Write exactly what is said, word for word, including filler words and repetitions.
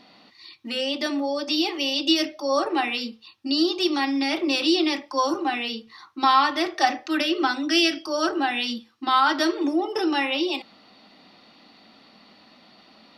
வேதம் ஓதிய வேதியர்க்கோர் மழை, நீதி மன்னர் நெறியினர்க்கோர் மழை, மாதர் கற்புடை மங்கையர்க்கோர் மழை, மாதம் மூன்று மழை என